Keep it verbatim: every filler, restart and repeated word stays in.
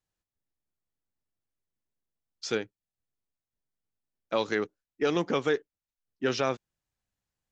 Sim, é horrível. Eu nunca vi, eu já